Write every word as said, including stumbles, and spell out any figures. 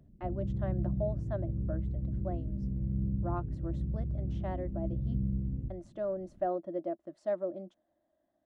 at which time the whole summit burst into flames. Rocks were split and shattered by the heat, and stones fell to the depth of several inches.